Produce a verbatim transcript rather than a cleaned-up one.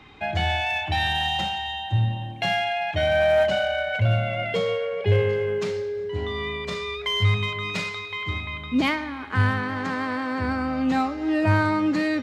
Now I'll no longer